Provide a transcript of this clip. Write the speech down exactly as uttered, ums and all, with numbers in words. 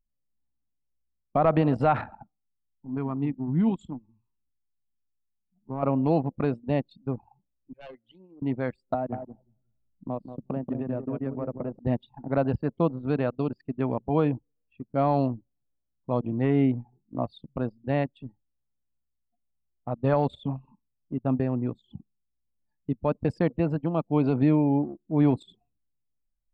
Parabenizar o meu amigo Wilson, agora o novo presidente do Jardim Universitário, nosso suplente vereador e agora presidente. Agradecer a todos os vereadores que deu apoio, Chicão, Claudinei, nosso presidente, Adelso e também o Nilson. E pode ter certeza de uma coisa, viu, Wilson?